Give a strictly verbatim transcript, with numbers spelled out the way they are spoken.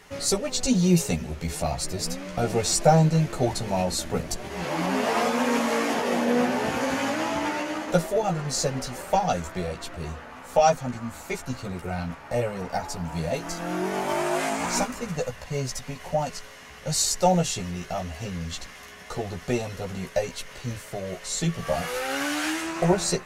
So which do you think would be fastest over a standing quarter mile sprint? The four hundred seventy-five B H P five hundred fifty kilogram Ariel Atom V eight, something that appears to be quite astonishingly unhinged, called a B M W H P four Superbike, or a Citroën